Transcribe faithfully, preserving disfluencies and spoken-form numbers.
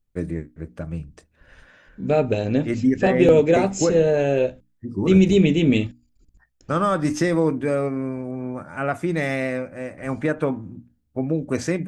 direttamente. Va bene. E Fabio, direi che que- grazie. Dimmi, figurati. dimmi, dimmi. No, no, dicevo, eh, alla fine è, è- è un piatto comunque semplice